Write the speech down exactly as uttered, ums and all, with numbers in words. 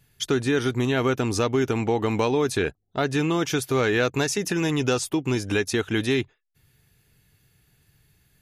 что держит меня в этом забытом Богом болоте, одиночество и относительная недоступность для тех людей,